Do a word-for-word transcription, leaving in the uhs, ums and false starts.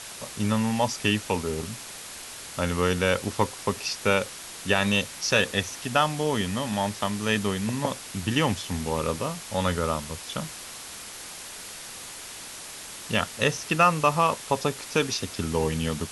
İnanılmaz keyif alıyorum. Hani böyle ufak ufak işte yani şey eskiden bu oyunu Mount and Blade oyununu biliyor musun bu arada? Ona göre anlatacağım. Ya eskiden daha pataküte bir şekilde oynuyorduk